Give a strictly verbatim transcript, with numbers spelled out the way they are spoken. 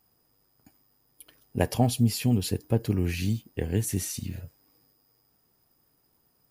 La transmission de cette pathologie est récessive.